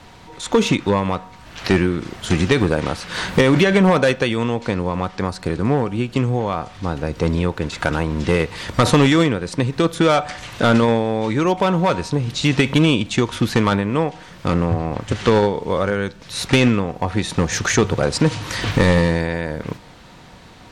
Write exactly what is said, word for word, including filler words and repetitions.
少し上回っている数字でございます。えー、売上の方はだいたいよんおくえん上回ってますけれども、利益の方はまあだいたいにおくえんしかないんで、まあ、その要因はですね、一つはあのヨーロッパの方はですね、一時的にいちおく数千万円のあのちょっと我々スペインのオフィスの縮小とかですね、えー